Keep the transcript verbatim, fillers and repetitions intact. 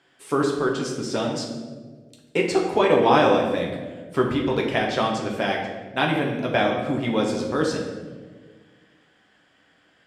first purchased the Suns, it took quite a while, I think, for people to catch on to the fact, not even about who he was as a person,